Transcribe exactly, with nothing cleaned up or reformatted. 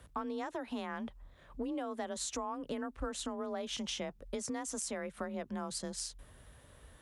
On the other hand, we know that a strong interpersonal relationship is necessary for hypnosis.